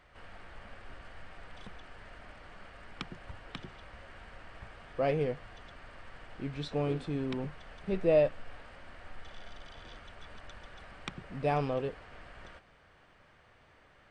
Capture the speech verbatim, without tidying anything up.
Right here. You're just going to hit that, download it.